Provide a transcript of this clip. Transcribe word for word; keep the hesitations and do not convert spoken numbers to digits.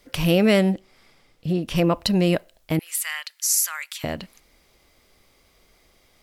came in, he came up to me and he said, "Sorry, kid."